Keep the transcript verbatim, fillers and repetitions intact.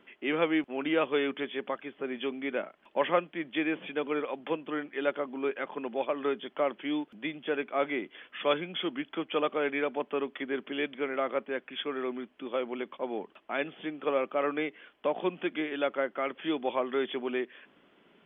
এভাবেই মরিয়া হয়ে উঠেছে পাকিস্তানি জঙ্গিরা। অশান্তির জেরে শ্রীনগরের অভ্যন্তরীণ এলাকাগুলো এখনো বহাল রয়েছে কারফিউ। দিন চারেক আগে সহিংস বিক্ষোভ চলাকালে নিরাপত্তা রক্ষীদের প্লেট গানের আঘাতে এক কিশোরেরও মৃত্যু হয় বলে খবর। আইন শৃঙ্খলার কারণে তখন থেকে এলাকায় কারফিউ বহাল রয়েছে বলে